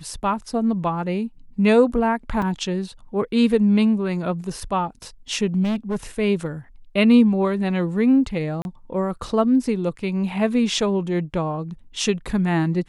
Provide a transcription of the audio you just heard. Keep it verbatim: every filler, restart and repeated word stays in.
spots on the body. No black patches or even mingling of the spots should meet with favor, any more than a ringtail or a clumsy-looking, heavy-shouldered dog should command attention.